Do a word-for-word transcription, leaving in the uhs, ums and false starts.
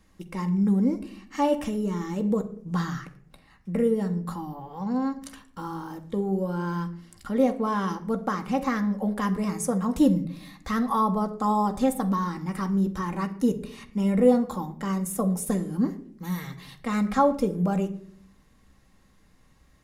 มีการหนุนให้ขยายบทบาทเรื่องของเอ่อตัวเขาเรียกว่าบทบาทให้ทางองค์การบริหารส่วนท้องถิ่นทั้งอบต.เทศบาลนะคะมีภารกิจในเรื่องของการส่งเสริมการเข้าถึงบริ